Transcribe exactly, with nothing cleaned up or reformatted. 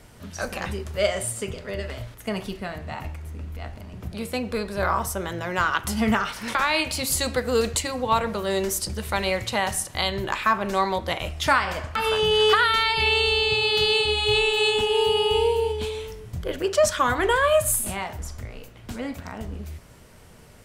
I'm just okay. gonna do this to get rid of it. It's gonna keep coming back. It's gonna keep happening. You think boobs are awesome and they're not. They're not. Try to super glue two water balloons to the front of your chest and have a normal day. Try it. Hi. Hi. Did we just harmonize? Yeah, it was great. I'm really proud of you.